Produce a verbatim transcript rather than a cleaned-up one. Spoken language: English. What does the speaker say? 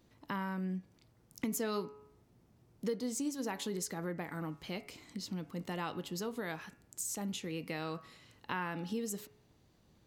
Um, and so the disease was actually discovered by Arnold Pick. I just want to point that out, which was over a century ago. Um, he was the,